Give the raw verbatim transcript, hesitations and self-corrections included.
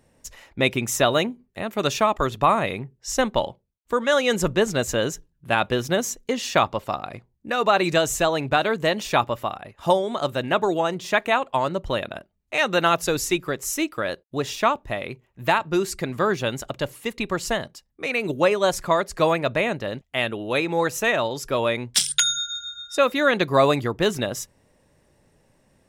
making selling, and for the shoppers buying, simple. For millions of businesses, that business is Shopify. Nobody does selling better than Shopify, home of the number one checkout on the planet. And the not-so-secret secret, with Shop Pay, that boosts conversions up to fifty percent, meaning way less carts going abandoned and way more sales going... So if you're into growing your business,